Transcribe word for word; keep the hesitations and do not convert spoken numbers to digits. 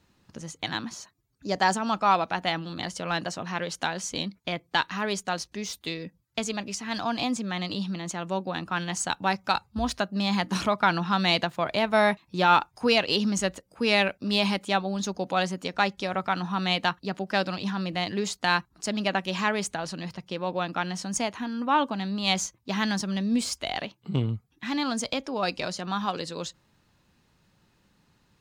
elämässä. Ja tämä sama kaava pätee mun mielestä jollain tasolla Harry Stylesiin, että Harry Styles pystyy, esimerkiksi hän on ensimmäinen ihminen siellä Voguen kannessa, vaikka mustat miehet on rokannut hameita forever ja queer-ihmiset, queer-miehet ja muun sukupuoliset ja kaikki on rokannut hameita ja pukeutunut ihan miten lystää. Se, minkä takia Harry Styles on yhtäkkiä Voguen kannessa, on se, että hän on valkoinen mies ja hän on semmoinen mysteeri. Mm. Hänellä on se etuoikeus ja mahdollisuus